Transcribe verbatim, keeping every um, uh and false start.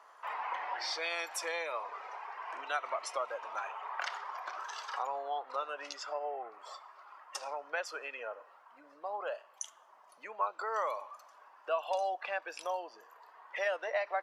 Chantel, we're not about to start that tonight. I don't want none of these hoes. And I don't mess with any of them. You know that. You my girl. The whole campus knows it. Hell, they act like